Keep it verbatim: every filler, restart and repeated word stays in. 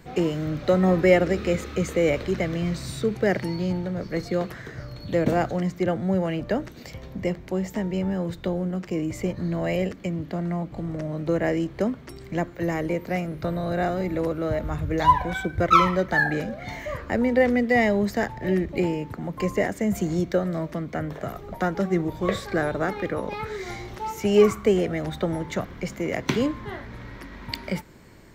en tono verde, que es este de aquí. También es súper lindo, me pareció de verdad un estilo muy bonito. Después también me gustó uno que dice Noel en tono como doradito, la, la letra en tono dorado y luego lo demás blanco, súper lindo también. A mí realmente me gusta eh, como que sea sencillito, no con tanto, tantos dibujos, la verdad, pero sí este me gustó mucho, este de aquí.